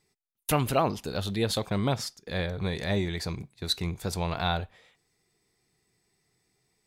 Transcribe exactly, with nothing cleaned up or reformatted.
framförallt, alltså det jag saknar mest eh, är ju liksom just kring festivalen är